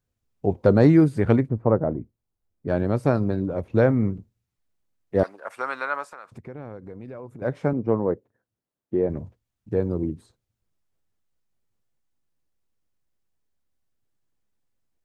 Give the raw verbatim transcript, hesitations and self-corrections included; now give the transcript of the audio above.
وبتميز يخليك تتفرج عليه. يعني مثلا من الافلام، يعني الافلام اللي انا مثلا افتكرها جميله قوي في الاكشن جون ويك. كيانو كيانو ريفز.